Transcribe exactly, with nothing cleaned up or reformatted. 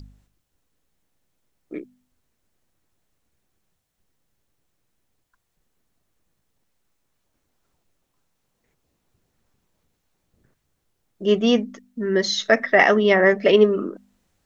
جديد مش فاكرة قوي يعني، أنا تلاقيني م-